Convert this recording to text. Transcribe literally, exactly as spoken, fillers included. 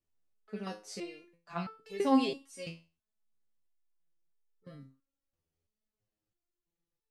그렇지. 강, 개성이 있지. 음.